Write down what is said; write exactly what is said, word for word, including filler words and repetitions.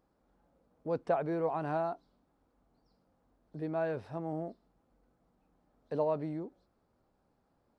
والتعبير عنها بما يفهمه الغبي